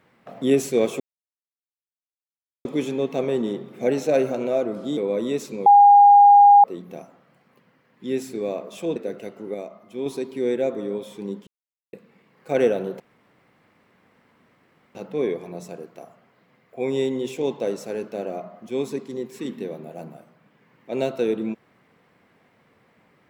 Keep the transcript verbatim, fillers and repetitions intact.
イエスは食事のためにファリサイ派のある議員はイエスのっていた。イエスは招待た客が定石を選ぶ様子に気づいて、彼らに例えを話された。婚宴に招待されたら定石についてはならない。あなたよりも